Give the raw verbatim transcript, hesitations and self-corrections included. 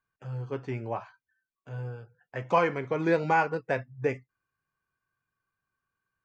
เออก็จริงว่ะเออไอ้ก้อยมันก็เรื่องมากตั้งแต่เด็ก